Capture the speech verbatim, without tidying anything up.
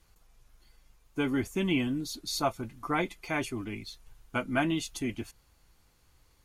The Ruthenians suffered great casualties, but managed to defend.